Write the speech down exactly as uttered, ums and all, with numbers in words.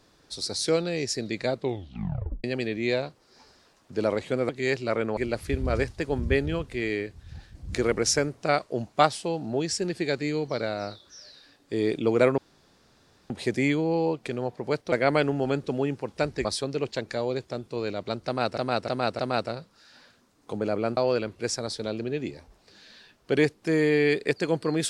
Asociaciones y sindicatos de minería de la región de que es la renovación, que es la firma de este convenio que, que representa un paso muy significativo para eh, lograr un objetivo que nos hemos propuesto. La Cama en un momento muy importante, la formación de los chancadores tanto de la planta Mata, Mata, Mata, Mata, como de la planta de la Empresa Nacional de Minería. Pero este, este compromiso